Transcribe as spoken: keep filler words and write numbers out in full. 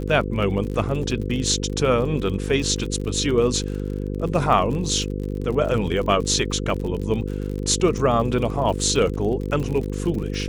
that moment the hunted beast turned and faced its pursuers, and the hounds, there were only about six couple of them, stood round in a half-circle and looked foolish.